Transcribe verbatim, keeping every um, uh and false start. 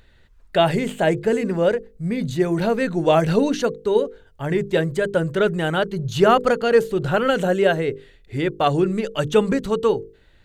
काही सायकलींवर मी जेवढा वेग वाढवू शकतो आणि त्यांच्या तंत्रज्ञानात ज्या प्रकारे सुधारणा झाली आहे हे पाहून मी अचंबित होतो.